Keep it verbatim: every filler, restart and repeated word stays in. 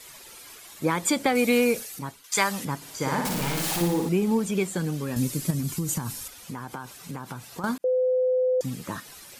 야채 따위를 납작 납작 얇고 네모지게 써는 모양을 뜻하는 부사 나박 나박과 입니다.